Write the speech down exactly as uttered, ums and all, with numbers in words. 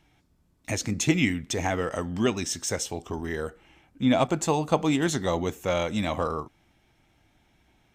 has continued to have a, a really successful career, you know, up until a couple of years ago with, uh, you know, her